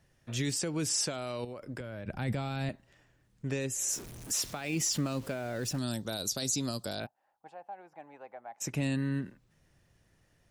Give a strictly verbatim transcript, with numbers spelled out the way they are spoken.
Juice was so good. I got this spiced mocha or something like that, spicy mocha, which I thought it was going to be like a Mexican